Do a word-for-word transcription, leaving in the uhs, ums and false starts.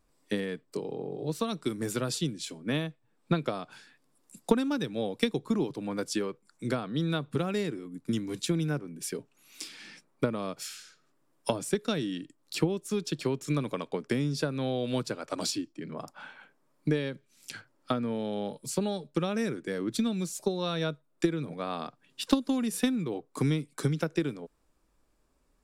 えー、っとおそらく珍しいんでしょうね。なんかこれまでも結構来るお友達がみんなプラレールに夢中になるんですよ。だからあ世界共通っちゃ共通なのかな、こう電車のおもちゃが楽しいっていうのは。であのそのプラレールでうちの息子がやってるのが一通り線路を組み、組み立てるの